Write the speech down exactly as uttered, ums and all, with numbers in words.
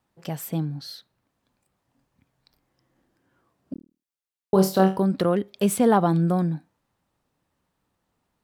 que hacemos. Opuesto al control es el abandono.